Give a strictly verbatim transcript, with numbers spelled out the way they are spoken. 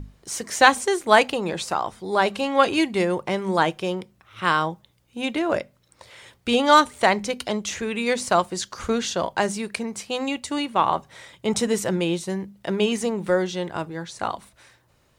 Success is liking yourself, liking what you do, and liking how you do it. Being authentic and true to yourself is crucial as you continue to evolve into this amazing, amazing version of yourself.